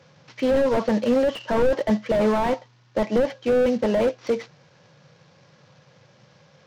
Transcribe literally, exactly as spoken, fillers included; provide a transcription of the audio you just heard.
Peele was an English poet and playwright that lived during the late sixteenth